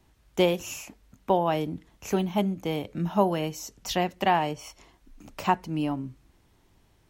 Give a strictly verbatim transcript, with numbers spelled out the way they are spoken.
Dull, boen, llwynhendy, mhowys, trefdraeth, cadmiwm.